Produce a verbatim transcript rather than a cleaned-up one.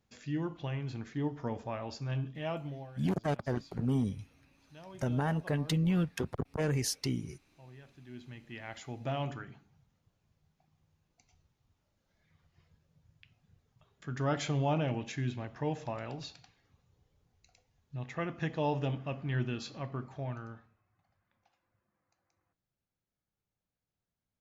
fewer planes and fewer profiles, and then add more. You have helped me. The man continued to prepare his tea. All we have to do is make the actual boundary. For direction one, I will choose my profiles. And I'll try to pick all of them up near this upper corner.